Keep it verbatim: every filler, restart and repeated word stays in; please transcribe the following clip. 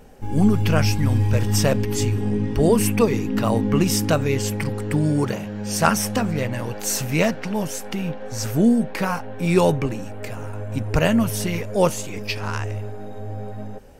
unutrašnjom percepcijom postoje kao blistave strukture, sastavljene od svjetlosti, zvuka i oblika i prenose osjećaje.